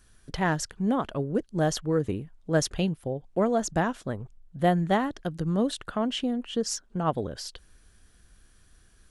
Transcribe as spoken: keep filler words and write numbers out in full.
a task not a whit less worthy, less painful, or less baffling than that of the most conscientious novelist.